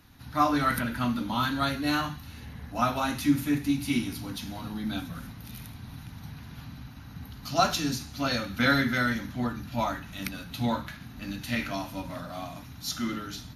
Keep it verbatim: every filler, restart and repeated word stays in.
probably aren't going to come to mind right now. Y Y two fifty T is what you want to remember. Clutches play a very, very important part in the torque and the takeoff of our uh, scooters.